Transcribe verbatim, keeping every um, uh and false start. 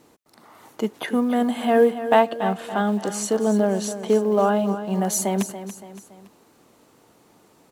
The two men hurried back and found the cylinder still lying innocent.